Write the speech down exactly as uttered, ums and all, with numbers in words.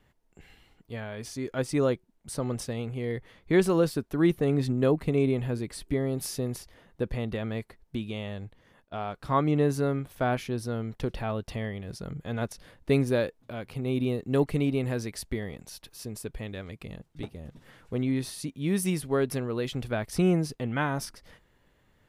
yeah, I see. I see like someone saying here. Here's a list of three things no Canadian has experienced since the pandemic began. Uh, communism, fascism, totalitarianism, and that's things that uh, Canadian no Canadian has experienced since the pandemic an- began. When you see, use these words in relation to vaccines and masks,